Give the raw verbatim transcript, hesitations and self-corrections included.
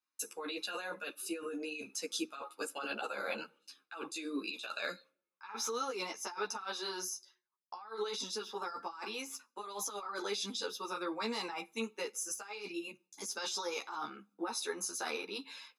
support each other, but feel the need to keep up with one another and outdo each other. Absolutely. And it sabotages our relationships with our bodies, but also our relationships with other women. I think that society, especially um, Western society,